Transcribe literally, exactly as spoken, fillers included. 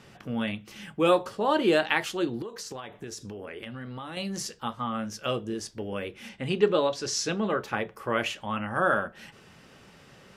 point? Well, Claudia actually looks like this boy and reminds Hans of this boy, and he develops a similar type crush on her.